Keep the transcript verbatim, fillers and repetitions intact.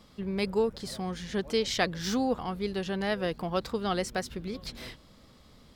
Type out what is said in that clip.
Les mégots qui sont jetés chaque jour en ville de Genève et qu'on retrouve dans l'espace public.